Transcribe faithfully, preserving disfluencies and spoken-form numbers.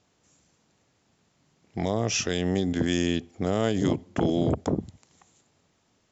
маша и медведь на ютуб